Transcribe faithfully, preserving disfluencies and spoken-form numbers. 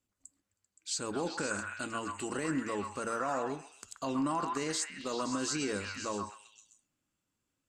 S'aboca en el torrent del Pererol al nord-est de la masia del